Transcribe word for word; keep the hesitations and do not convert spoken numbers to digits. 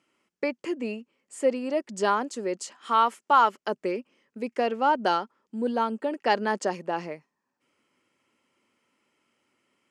ਪਿੱਠ ਦੀ ਸਰੀਰਕ ਜਾਂਚ ਵਿੱਚ ਹਾਵ ਭਾਵ ਅਤੇ ਵਿਕਰਵਾਂ ਦਾ ਮੁੱਲਾਂਕਣ ਕਰਨਾ ਚਾਹੀਦਾ ਹੈ।